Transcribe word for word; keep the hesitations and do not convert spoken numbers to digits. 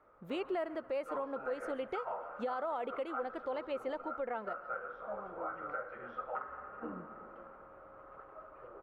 வீட்ல இருந்து பேசுறோம்னு போய் சொல்லிட்டு யாரோ அடிக்கடி உனக்கு தொலைபேசியில கூப்பிடுறாங்க.